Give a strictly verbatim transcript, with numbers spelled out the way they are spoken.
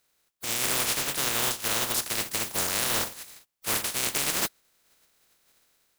E eu acho muito legal o diálogo que ele tem com ela, porque ele